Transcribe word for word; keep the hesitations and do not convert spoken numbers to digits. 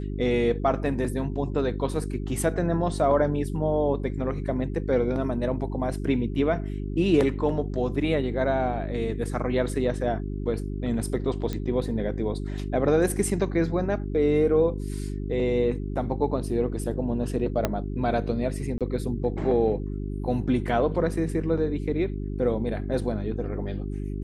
eh, parten desde un punto de cosas que quizá tenemos ahora mismo tecnológicamente, pero de una manera un poco más primitiva, y el cómo podría llegar a eh, desarrollarse, ya sea pues en aspectos positivos y negativos. La verdad es que siento que es buena, pero eh, tampoco considero que sea como una serie para ma- maratonear. Sí siento que es un poco complicado, por así decirlo, de digerir, pero mira, es buena, yo te lo recomiendo.